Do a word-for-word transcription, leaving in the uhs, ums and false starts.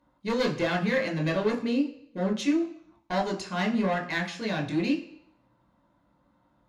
You'll look down here in the middle with me, won't you? All the time you aren't actually on duty?